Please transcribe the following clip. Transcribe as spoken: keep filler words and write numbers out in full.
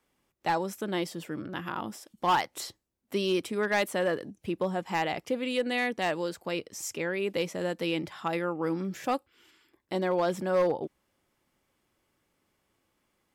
That was the nicest room in the house. But the tour guide said that people have had activity in there that was quite scary. They said that the entire room shook, and there was no